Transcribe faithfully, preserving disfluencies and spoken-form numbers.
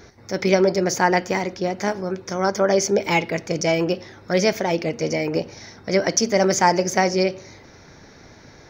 तो फिर हमने जो मसाला तैयार किया था वो हम थोड़ा थोड़ा इसमें ऐड करते जाएंगे और इसे फ्राई करते जाएंगे। और जब अच्छी तरह मसाले के साथ ये